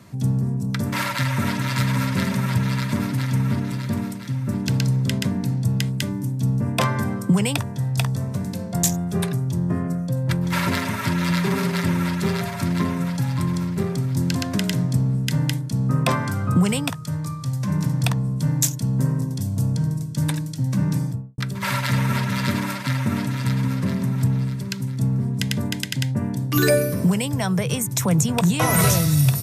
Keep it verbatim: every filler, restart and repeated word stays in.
Winning. Winning. Winning number is twenty-one. You win.